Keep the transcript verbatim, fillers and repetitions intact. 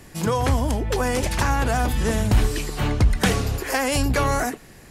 No way out of this. Thank God